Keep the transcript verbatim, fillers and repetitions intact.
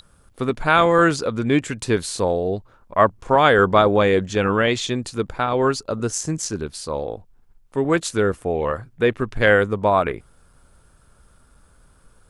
For the powers of the nutritive soul are prior by way of generation to the powers of the sensitive soul, for which therefore they prepare the body.